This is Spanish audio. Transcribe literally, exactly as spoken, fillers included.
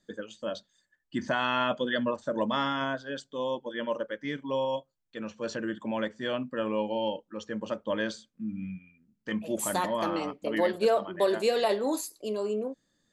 dices, ostras, quizá podríamos hacerlo más, esto, podríamos repetirlo, que nos puede servir como lección, pero luego los tiempos actuales mmm, te empujan, ¿no? A, a volvió, volvió la luz y no vi nunca